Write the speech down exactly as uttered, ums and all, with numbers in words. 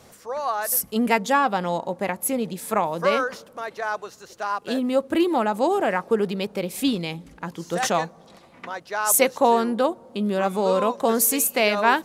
ingaggiavano operazioni di frode, il mio primo lavoro era quello di mettere fine a tutto ciò. Secondo, il mio lavoro consisteva